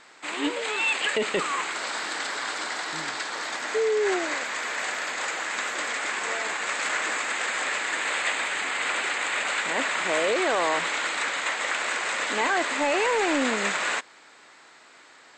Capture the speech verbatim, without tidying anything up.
That's hail. Now it's hailing.